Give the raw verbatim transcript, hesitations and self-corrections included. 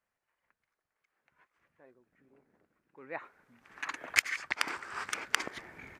再一个距离，滚量。